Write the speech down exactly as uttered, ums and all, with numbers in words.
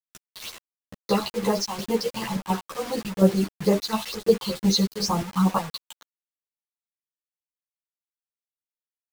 Dort unterzeichnete er ein Abkommen über die wirtschaftliche technische Zusammenarbeit.